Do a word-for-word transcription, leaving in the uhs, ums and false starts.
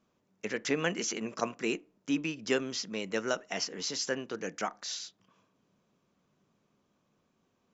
If the treatment is incomplete, T B germs may develop as resistance to the drugs.